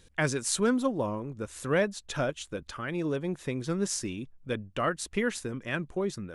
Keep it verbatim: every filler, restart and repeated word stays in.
As it swims along, the threads touch the tiny living things in the sea, the darts pierce them and poison them.